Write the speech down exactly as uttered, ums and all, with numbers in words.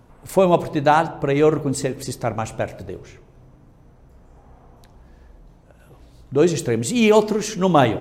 foi uma oportunidade para eu reconhecer que preciso estar mais perto de Deus. Dois extremos. E outros no meio.